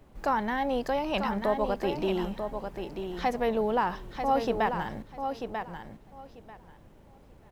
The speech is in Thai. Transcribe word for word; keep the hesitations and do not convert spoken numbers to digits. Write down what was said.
ก่อนหน้านี้ก็ยังเห็นทำตัวปกติดีใครจะไปรู้ล่ะว่าคิดแบบนั้น